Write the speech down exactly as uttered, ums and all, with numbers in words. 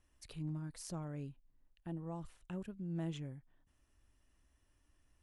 King Mark sorry, and wroth out of measure,